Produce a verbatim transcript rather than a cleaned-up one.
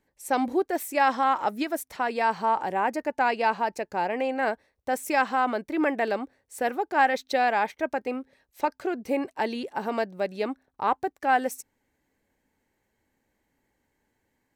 सम्भूतस्याः अव्यवस्थायाः अराजकतायाः च कारणेन तस्याः मन्त्रिमण्डलं, सर्वकारश्च राष्ट्रपतिं फख्रुद्दीन् अली अहमद् वर्यम् आपत्कालस्य